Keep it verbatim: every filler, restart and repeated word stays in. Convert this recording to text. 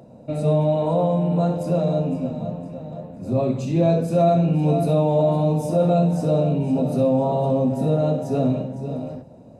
صامة زاكية متواصلة متواترة